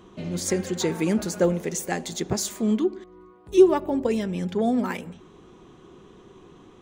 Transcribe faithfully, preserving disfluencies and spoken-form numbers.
no Centro de Eventos da Universidade de Passo Fundo, e o acompanhamento online.